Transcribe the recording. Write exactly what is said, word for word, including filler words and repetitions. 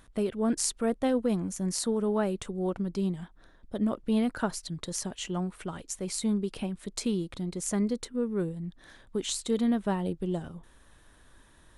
They at once spread their wings and soared away toward Medina, but not being accustomed to such long flights, they soon became fatigued and descended to a ruin which stood in a valley below.